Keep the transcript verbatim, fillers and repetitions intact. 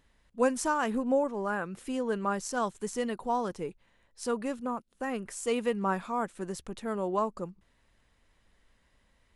Whence I, who mortal am, feel in myself this inequality, so give not thanks save in my heart for this paternal welcome.